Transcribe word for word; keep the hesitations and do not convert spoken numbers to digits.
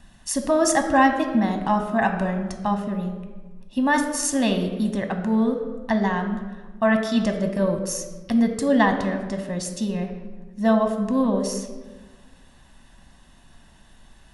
Suppose a private man offer a burnt offering. He must slay either a bull, a lamb, or a kid of the goats, and the two latter of the first year, though of bulls